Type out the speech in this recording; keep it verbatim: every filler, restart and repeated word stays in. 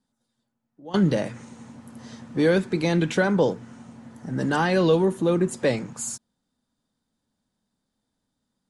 One day, the earth began to tremble, and the Nile overflowed its banks.